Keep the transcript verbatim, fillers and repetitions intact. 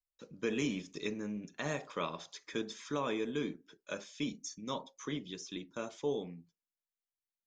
believed in an aircraft could fly a loop, a feat not previously performed.